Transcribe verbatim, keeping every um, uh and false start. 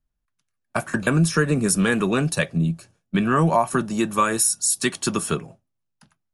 After demonstrating his mandolin technique, Monroe offered the advice, stick to the fiddle.